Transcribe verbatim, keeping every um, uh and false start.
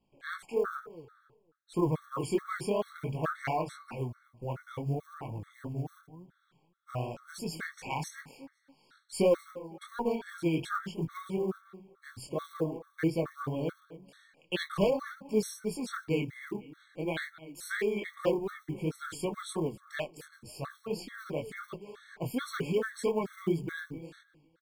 So if I force myself into the house, I want to know more, I want to know more. Uh, this is fantastic. So, Alban is a Turkish composer, scholar based out of Berlin. And well, this, this is a debut, and I, I say incredibly because there's some sort of depth and softness here that I feel, I feel like hearing someone who's been